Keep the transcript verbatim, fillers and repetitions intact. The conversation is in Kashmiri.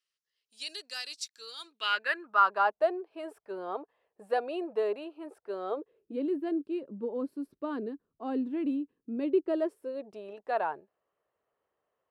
ینہٕ گرٕچ کٲم باغن باغاتن ہنٛز کٲم زمیٖندٲری ہنٛز کٲم ییٚلہِ زن کہ بہٕ اوسُس پانہٕ آلریڈی میڈکلس سۭتۍ ڈیٖل کران۔